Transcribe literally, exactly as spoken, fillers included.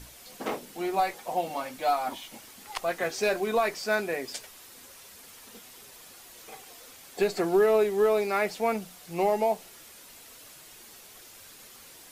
We like, oh my gosh. Like I said, we like Sundays. Just a really, really nice one. Normal.